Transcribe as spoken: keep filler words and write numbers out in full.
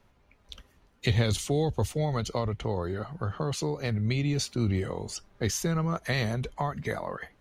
It has four performance auditoria, rehearsal and media studios, a cinema and art gallery.